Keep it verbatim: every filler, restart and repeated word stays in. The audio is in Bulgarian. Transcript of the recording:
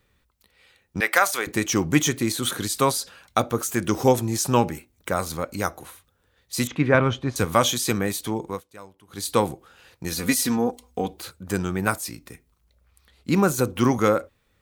Не казвайте, че обичате Исус Христос, а пък сте духовни сноби, казва Яков. Всички вярващи са ваше семейство в тялото Христово, независимо от деноминациите. Има за друга